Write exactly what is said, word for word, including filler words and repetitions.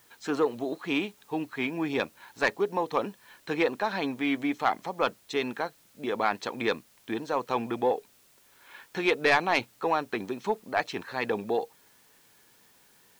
sử dụng vũ khí, hung khí nguy hiểm, giải quyết mâu thuẫn, thực hiện các hành vi vi phạm pháp luật trên các địa bàn trọng điểm, tuyến giao thông đường bộ. Thực hiện đề án này, Công an tỉnh Vĩnh Phúc đã triển khai đồng bộ